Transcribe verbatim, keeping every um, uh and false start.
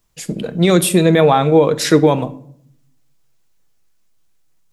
什么的。你有去那边玩过、吃过吗？